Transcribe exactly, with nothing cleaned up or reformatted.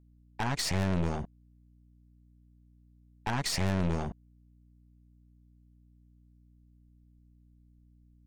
Axe handle. Axe handle.